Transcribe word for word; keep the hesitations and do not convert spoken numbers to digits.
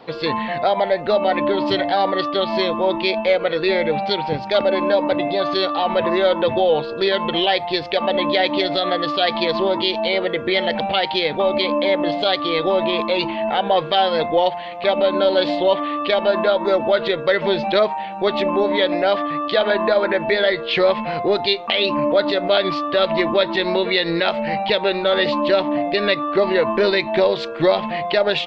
I'm gonna go by the girl saying I'm gonna still say okay, I'm gonna lear the citizens, got by the nobody against it, I'm gonna lear the walls, lear the light kids, got by the guy kids on the side kids, we'll get able to be like a pike kid, we'll get able to side kid, we'll get a I'm a violent wolf, got by no less sloth, got by no will watch your breakfast stuff, watch your movie enough, got by no to be like truff, we'll get a watch your button stuff, you watch your movie enough, got by no less stuff, then the grove your Billy Ghost gruff, got by